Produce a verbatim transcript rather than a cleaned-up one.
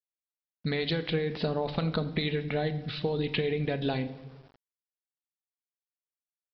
Major trades are often completed right before the trading deadline.